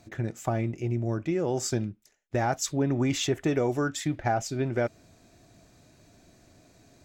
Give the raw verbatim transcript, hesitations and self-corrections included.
couldn't find any more deals. And that's when we shifted over to passive investment.